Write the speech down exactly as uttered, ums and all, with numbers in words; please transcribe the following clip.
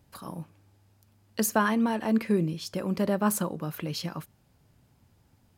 Frau. Es war einmal ein König, der unter der Wasseroberfläche auf